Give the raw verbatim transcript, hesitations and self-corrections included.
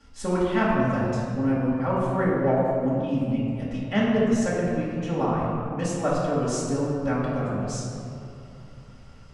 So it happened that, when I went out for a walk one evening at the end of the second week in July, Miss Lester was still without a governess.